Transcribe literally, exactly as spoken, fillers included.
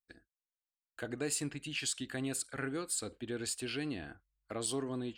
Когда синтетический конец рвется от перерастяжения, разорванные